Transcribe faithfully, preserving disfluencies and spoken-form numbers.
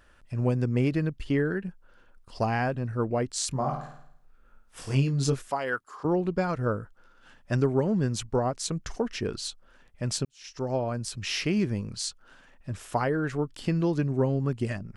And when the maiden appeared, clad in her white smock, flames of fire curled about her, and the Romans brought some torches and some straw and some shavings, and fires were kindled in Rome again.